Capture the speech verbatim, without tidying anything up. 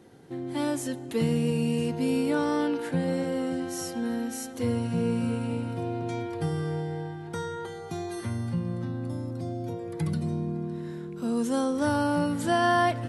As a baby on Christmas Day, oh, the love that